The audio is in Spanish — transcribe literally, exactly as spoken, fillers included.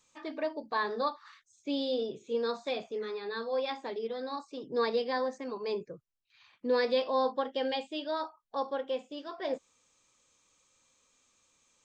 estoy preocupando si, si no sé, si mañana voy a salir o no, si no ha llegado ese momento. No ha lle- o porque me sigo, o porque sigo pensando